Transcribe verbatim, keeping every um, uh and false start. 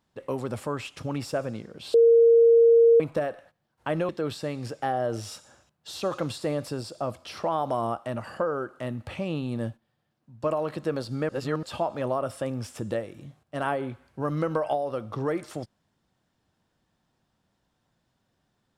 over the first twenty-seven years. That I note those things as circumstances of trauma and hurt and pain, but I look at them as memories. You've taught me a lot of things today, and I remember all the grateful